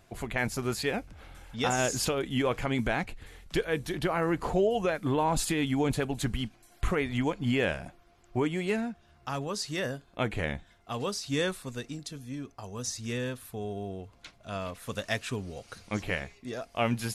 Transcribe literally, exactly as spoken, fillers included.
for cancer this year. Yes. Uh, so you are coming back. Do, uh, do, do I recall that last year you weren't able to be praised? You weren't here. Were you here? I was here. Okay. I was here for the interview. I was here for uh, for the actual walk. Okay. Yeah. I'm just